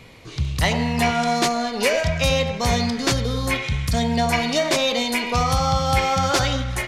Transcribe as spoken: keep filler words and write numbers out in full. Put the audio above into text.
Hang on your head, Bandulu, hang on your head and cry.